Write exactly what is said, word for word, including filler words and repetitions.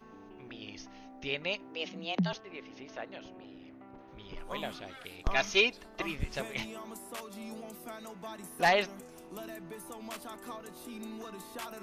mis... Tiene mis nietos de dieciséis años, mi, mi abuela, o sea que casi... La es...